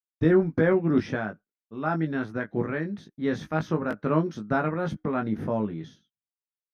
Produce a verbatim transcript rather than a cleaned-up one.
Té un peu gruixat, làmines decurrents i es fa sobre troncs d'arbres planifolis.